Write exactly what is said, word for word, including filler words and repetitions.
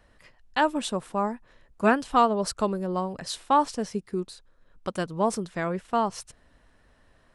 Ever so far, Grandfather was coming along as fast as he could, but that wasn't very fast.